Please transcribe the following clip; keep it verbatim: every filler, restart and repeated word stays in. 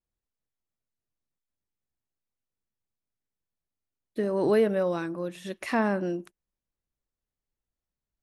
对，我我也没有玩过，只是看。